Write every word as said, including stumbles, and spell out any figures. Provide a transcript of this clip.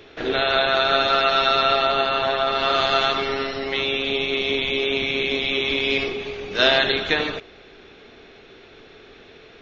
لام ميم ذلك